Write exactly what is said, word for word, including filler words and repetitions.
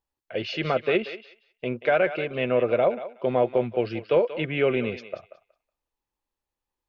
Així mateix, encara que menor grau com a compositor i violinista.